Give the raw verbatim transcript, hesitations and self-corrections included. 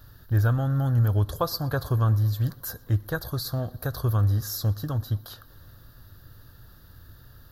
Les amendements numéros trois cent quatre-vingt-dix-huit et quatre cent quatre-vingt-dix sont identiques.